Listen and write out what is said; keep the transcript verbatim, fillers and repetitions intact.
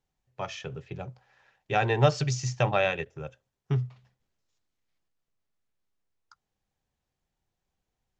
başladı filan. Yani nasıl bir sistem hayal ettiler? Hı.